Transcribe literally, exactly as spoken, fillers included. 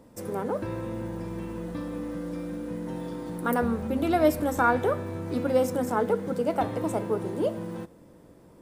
వేసుకున్నాను. మనం పిండిలో వేసుకున్న సాల్ట్ ఇప్పుడు వేసుకున్న సాల్ట్ పూర్తిగా కరెక్ట్గా సరిపోతుంది.